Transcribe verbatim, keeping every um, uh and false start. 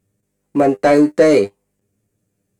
មិនទៅទេ